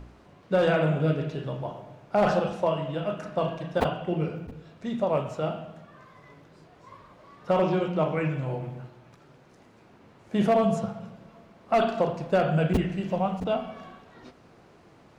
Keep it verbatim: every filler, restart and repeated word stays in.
لا يعلم ذلك إلا الله. آخر إحصائية، أكثر كتاب طبع في فرنسا ترجمة الأربعين النووية في فرنسا. أكثر كتاب مبيع في فرنسا